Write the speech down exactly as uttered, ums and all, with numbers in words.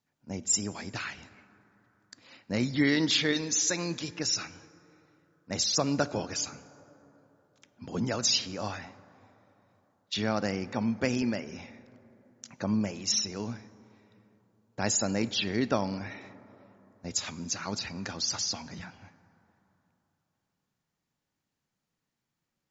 你至偉大，你完全聖潔嘅神，你信得過嘅神，滿有慈愛。主啊，我哋咁卑微，咁微小，但係神你主動嚟尋找拯救失喪嘅人。